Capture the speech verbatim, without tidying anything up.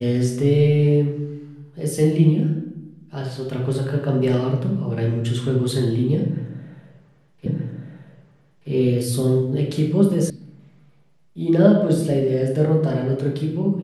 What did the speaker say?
Es de, es en línea. Ah, es otra cosa que ha cambiado harto. Ahora hay muchos juegos en línea. Eh, son equipos de... Y nada, pues la idea es derrotar al otro equipo